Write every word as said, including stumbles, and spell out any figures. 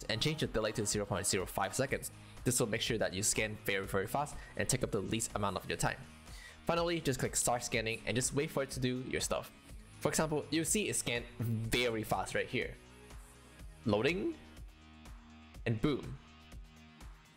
and change the delay to zero point zero five seconds. This will make sure that you scan very very fast and take up the least amount of your time. Finally, just click start scanning and just wait for it to do your stuff. For example, you see it scanned very fast right here. Loading, and boom.